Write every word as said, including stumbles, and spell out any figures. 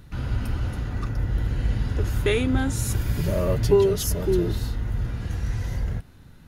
The famous old school.